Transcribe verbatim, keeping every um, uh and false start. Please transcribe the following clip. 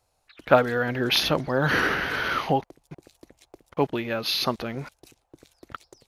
Gotta be around here somewhere. Well, hopefully he has something.